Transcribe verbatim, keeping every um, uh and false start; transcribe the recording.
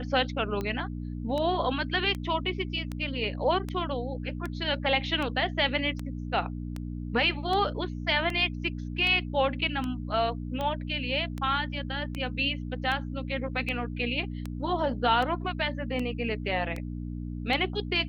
Search कर लोगे ना, वो मतलब एक छोटी सी चीज के लिए, और छोड़ो वो एक कुछ कलेक्शन होता है सेवन एट सिक्स का, भाई वो उस सेवन एट सिक्स के कोड के नम नोट के लिए, पांच या दस या बीस पचास के रुपए के नोट के लिए वो हजारों में पैसे देने के लिए तैयार है। मैंने खुद देखा